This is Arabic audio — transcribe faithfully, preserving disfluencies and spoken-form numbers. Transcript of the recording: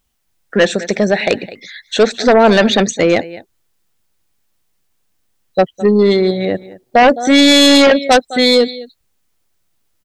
لا، شفت كذا حاجة. شفت طبعا لام شمسية. خطير خطير خطير.